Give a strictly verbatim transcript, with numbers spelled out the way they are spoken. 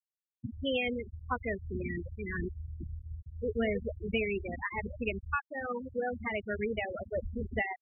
pan taco stand, and it was very good. I had a chicken taco. Will had a burrito, of which he said